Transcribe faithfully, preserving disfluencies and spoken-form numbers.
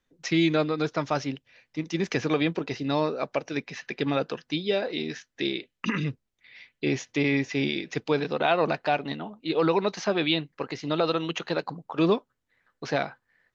Sí, no, no, no es tan fácil. Tien- Tienes que hacerlo bien porque si no, aparte de que se te quema la tortilla, este, este, se, se puede dorar o la carne, ¿no? Y, o luego no te sabe bien, porque si no la doran mucho queda como crudo. O sea,